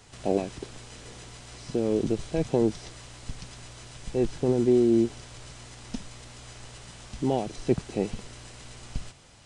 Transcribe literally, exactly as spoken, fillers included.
left. So the seconds, it's gonna be mod sixty.